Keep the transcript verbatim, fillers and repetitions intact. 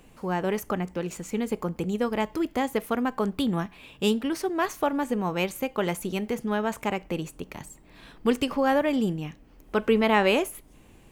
jugadores con actualizaciones de contenido gratuitas de forma continua e incluso más formas de moverse con las siguientes nuevas características. Multijugador en línea. Por primera vez,